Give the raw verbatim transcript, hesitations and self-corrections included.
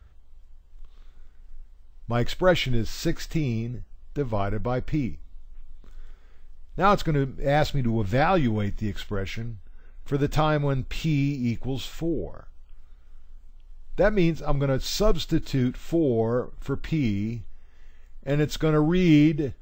My expression is sixteen divided by p. Now it's going to ask me to evaluate the expression for the time when p equals four. That means I'm going to substitute four for p, and it's going to read